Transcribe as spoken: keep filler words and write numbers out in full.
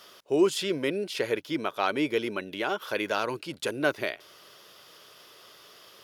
ہو چی مِنہ شہر کی مقامی گلی منڈیاں خریداروں کی جنت ہیں۔